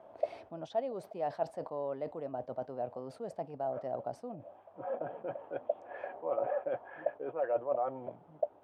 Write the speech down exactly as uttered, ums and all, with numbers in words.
Bueno, sari guztia jartzeko lekuren bat topatu beharko duzu, ez dakit ba ote daukazun. Bueno, ez dakat, bueno, han